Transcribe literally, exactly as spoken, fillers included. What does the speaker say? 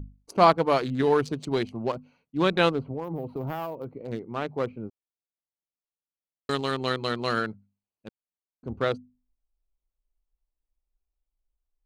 talk about your situation. What you went down this wormhole. So how? Okay, my question is: learn, learn, learn, learn, learn, and compress